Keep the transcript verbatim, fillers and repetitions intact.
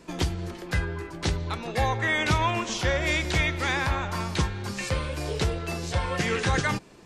I'm walking on shaky ground. Feels like I'm